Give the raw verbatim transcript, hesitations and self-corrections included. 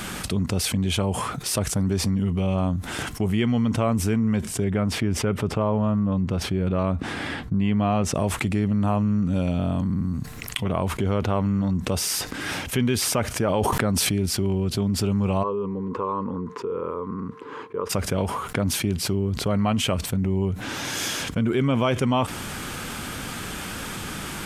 Und das finde ich auch, sagt ein bisschen über, wo wir momentan sind mit ganz viel Selbstvertrauen und dass wir da niemals aufgegeben haben ähm, oder aufgehört haben. Und das, finde ich, sagt ja auch ganz viel zu, zu unserer Moral momentan und ähm, ja, sagt ja auch ganz viel zu, zu einer Mannschaft, wenn du, wenn du immer weitermachst.